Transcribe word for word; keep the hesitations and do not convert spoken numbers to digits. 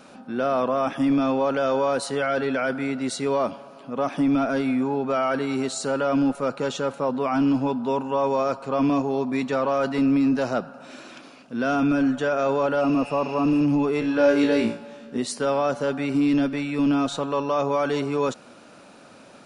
لا راحم ولا واسع للعبيد سواه. رحم أيوب عليه السلام فكشف عنه الضر وأكرمه بجراد من ذهب لا ملجأ ولا مفر منه إلا إليه، استغاث به نبينا صلى الله عليه وسلم